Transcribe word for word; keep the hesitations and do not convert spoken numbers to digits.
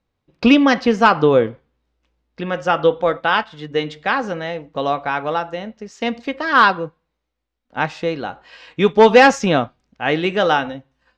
Climatizador. Climatizador portátil de dentro de casa, né? Coloca água lá dentro e sempre fica água. Achei lá. E o povo é assim, ó. Aí liga lá, né?